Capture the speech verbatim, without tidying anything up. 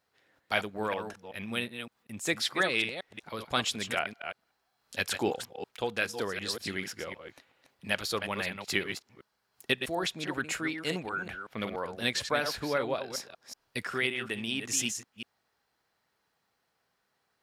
by the world. And when it, in sixth grade, I was punched in the gut at school. Told that story just a few weeks ago in episode one ninety-two. It forced me to retreat inward from the world and express who I was. It created the need to seek